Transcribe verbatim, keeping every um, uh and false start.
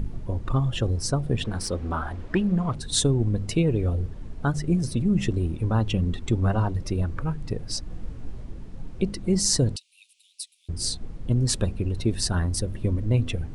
or partial selfishness of man be not so material as is usually imagined to morality and practice, it is certainly of consequence in the speculative science of human nature.